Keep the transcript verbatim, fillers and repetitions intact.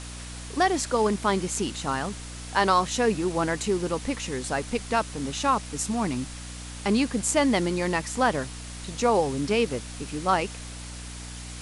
Let us go and find a seat, child, and I'll show you one or two little pictures I picked up in the shop this morning, and you could send them in your next letter, to Joel and David, if you like.